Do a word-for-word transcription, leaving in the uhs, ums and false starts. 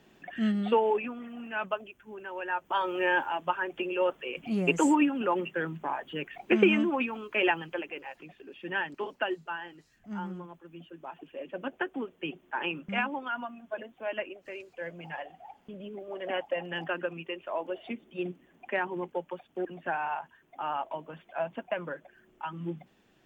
Mm-hmm. So, yung nabanggit ho na wala pang uh, bahanting lote, yes. ito ho yung long-term projects. Kasi mm-hmm. yun ho yung kailangan talaga nating solusyonan. Total ban mm-hmm. ang mga provincial buses sa EDSA, but that will take time. Mm-hmm. Kaya ho nga, Ma'am Valenzuela Interim Terminal, hindi ho muna natin gagamitin sa August fifteenth, kaya ho mapopostpone sa uh, August, uh, September ang move